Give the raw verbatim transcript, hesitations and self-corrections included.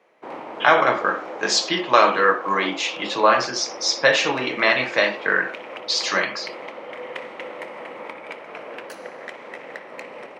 However, the SpeedLoader bridge utilizes specially manufactured strings.